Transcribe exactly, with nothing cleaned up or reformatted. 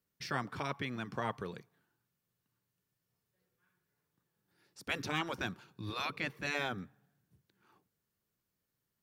Make sure I'm copying them properly. Spend time with them. Look at them.